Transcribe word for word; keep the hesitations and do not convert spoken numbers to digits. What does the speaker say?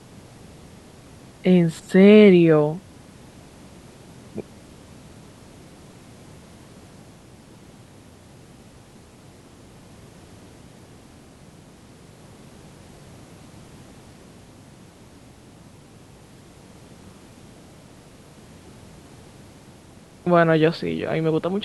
¿En serio? Bueno, yo sí, yo, a mí me gusta mucho.